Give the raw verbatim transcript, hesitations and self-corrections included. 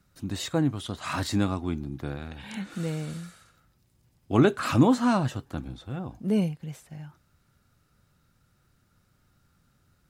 근데 시간이 벌써 다 지나가고 있는데. 네. 원래 간호사 하셨다면서요? 네, 그랬어요.